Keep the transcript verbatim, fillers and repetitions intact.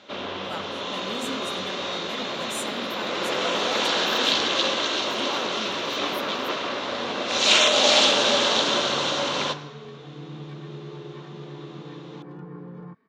Well, magnesium is the number one mineral that seventy-five percent of people take. You are one